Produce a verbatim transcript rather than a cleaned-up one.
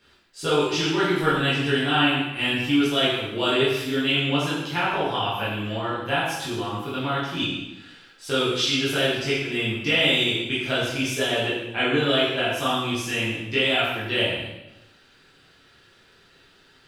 So she was working for him in nineteen thirty-nine, and he was like, what if your name wasn't Kappelhoff anymore? That's too long for the marquee. So she decided to take the name Day because he said, I really like that song you sing day after day.